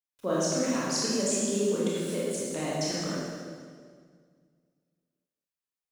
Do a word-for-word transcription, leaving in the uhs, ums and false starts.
was perhaps because he gave way to fits of bad temper.